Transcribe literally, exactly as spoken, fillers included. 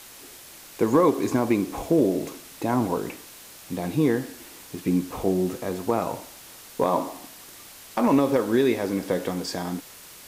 The rope is now being pulled downward, and down here is being pulled as well. Well, I don't know if that really has an effect on the sound.